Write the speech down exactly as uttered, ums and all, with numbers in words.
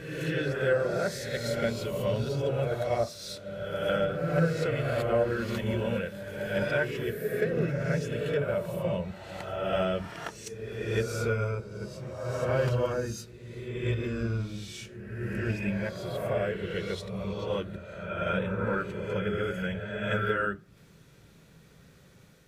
is their less expensive phone. This is the one that costs uh, one hundred seventy-nine dollars and you own it. And it's actually a fairly nicely kitted out phone. Uh, it's, uh, let's see, size-wise, it is, here's the Nexus five, which I just unplugged uh, in order to plug in the other thing. And they're